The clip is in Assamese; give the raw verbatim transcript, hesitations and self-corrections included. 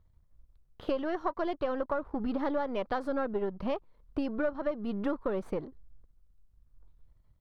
খেলুৱৈসকলে তেওঁলোকৰ সুবিধা লোৱা নেতাজনৰ বিৰুদ্ধে তীব্ৰভাৱে বিদ্ৰোহ কৰিছিল।